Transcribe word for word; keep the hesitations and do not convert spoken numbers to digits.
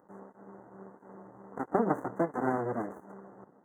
Какой высоты драйверы?